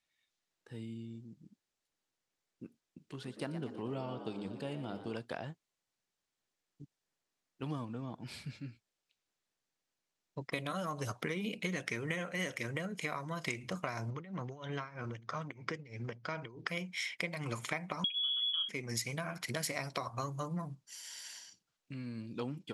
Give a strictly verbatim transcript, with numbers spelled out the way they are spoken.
thì tôi sẽ tránh được rủi ro từ những cái mà tôi đã kể. Đúng không? Đúng không? Ok, nói ông thì hợp lý, ý là kiểu nếu ý là kiểu nếu theo ông á thì tức là nếu mà mua online mà mình có đủ kinh nghiệm, mình có đủ cái cái năng lực phán đoán thì mình sẽ nó thì nó sẽ an toàn hơn hơn, đúng không? Ừ, đúng.